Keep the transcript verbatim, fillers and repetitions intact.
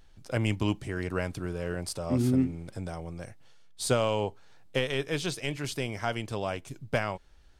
I mean, Blue Period ran through there and stuff, mm-hmm. and, and that one there. So it, it's just interesting having to like bounce